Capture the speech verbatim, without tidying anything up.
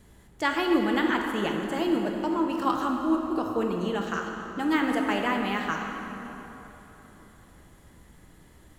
จะให้หนูมานั่งอัดเสียงจะให้หนูต้องมาวิเคราะห์คำพูดพูดกับคนอย่างนี้เหรอคะแล้วงานมันจะไปได้ไหมอะคะ